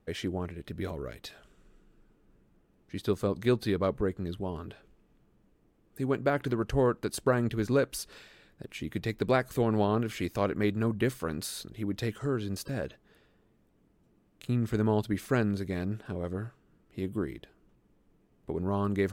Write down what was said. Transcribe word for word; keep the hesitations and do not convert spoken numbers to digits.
She wanted it to be all right. She still felt guilty about breaking his wand. He went back to the retort that sprang to his lips, that she could take the blackthorn wand if she thought it made no difference, and he would take hers instead. Keen for them all to be friends again, however, he agreed. But when Ron gave